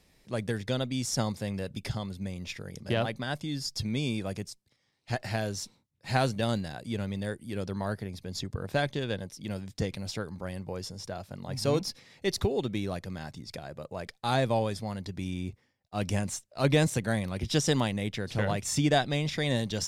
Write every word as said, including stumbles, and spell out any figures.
Like, there's going to be something that becomes mainstream. And yep. Mike Matthews, to me, like, it's ha has has done that. You know, I mean, their you know their marketing's been super effective, and it's you know they've taken a certain brand voice and stuff, and like mm-hmm. so it's it's cool to be like a Matthews guy. But like, I've always wanted to be against against the grain. Like, it's just in my nature to sure. like see that mainstream and just